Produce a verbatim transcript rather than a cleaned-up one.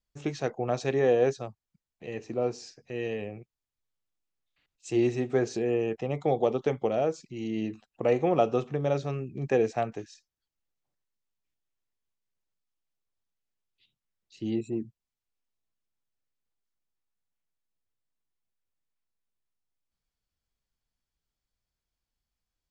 Netflix sacó una serie de eso. Eh, sí, las, eh, sí, sí, pues eh, tiene como cuatro temporadas y por ahí como las dos primeras son interesantes. Sí, sí.